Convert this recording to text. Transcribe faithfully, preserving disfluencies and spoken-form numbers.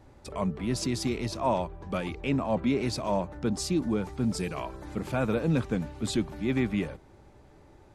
aan B C C S A by n a b s a punt co punt z a. Vir verdere inligting besoek w w w punt